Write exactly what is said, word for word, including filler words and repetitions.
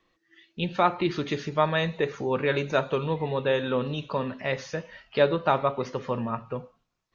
Infatti successivamente fu realizzato il nuovo modello Nikon S che adottava questo formato.